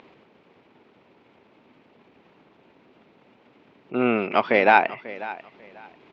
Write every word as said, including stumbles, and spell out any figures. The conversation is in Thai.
อืมโอเคได้โอเคได้